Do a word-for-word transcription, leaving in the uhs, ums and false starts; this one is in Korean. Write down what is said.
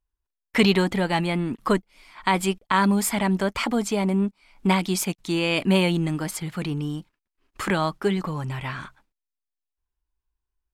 그리로 들어가면 곧 아직 아무 사람도 타보지 않은 나귀 새끼에 매여 있는 것을 보리니 풀어 끌고 오너라.